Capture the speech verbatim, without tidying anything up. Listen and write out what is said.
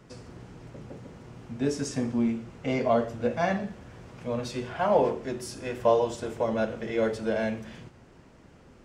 This is simply A R to the N. If you want to see how it's, it follows the format of A R to the N,